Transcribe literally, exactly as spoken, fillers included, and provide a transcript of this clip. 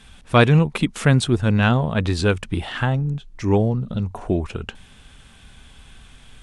If I do not keep friends with her now, I deserve to be hanged, drawn, and quartered.